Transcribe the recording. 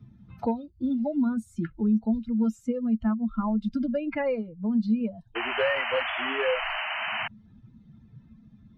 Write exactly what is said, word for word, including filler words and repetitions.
com um romance. O encontro você no oitavo round. Tudo bem, Caê? Bom dia. Tudo bem, bom dia.